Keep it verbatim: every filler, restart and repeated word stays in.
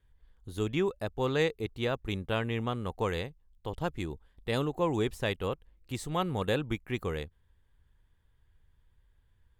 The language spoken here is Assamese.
যদিও এপলে এতিয়া প্ৰিণ্টাৰ নিৰ্মাণ নকৰে, তথাপিও তেওঁলোকৰ ৱেবছাইটত কিছুমান মডেল বিক্ৰী কৰে।